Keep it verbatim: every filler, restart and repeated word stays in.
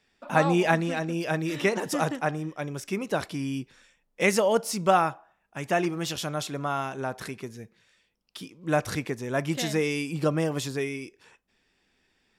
אני, אני, אני, אני, כן, אני, אני מסכים איתך, כי איזו עוד סיבה הייתה לי במשך שנה שלמה להדחיק את זה. כי, להדחיק את זה, להגיד שזה ייגמר ושזה...